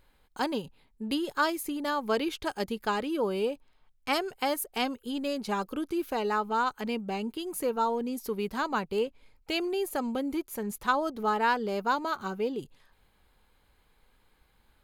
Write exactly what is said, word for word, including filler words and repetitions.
અને ડીઆઈસીના વરિષ્ઠ અધિકારીઓએ એમએસએમઈને જાગૃતિ ફેલાવવા અને બેંકિંગ સેવાઓની સુવિધા માટે તેમની સંબંધિત સંસ્થાઓ દ્વારા લેવામાં આવેલી